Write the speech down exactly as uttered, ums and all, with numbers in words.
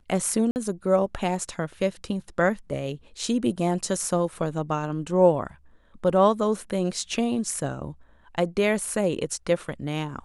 As soon as a girl passed her fifteenth birthday, she began to sew for the bottom drawer. But all those things changed so. I dare say it's different now.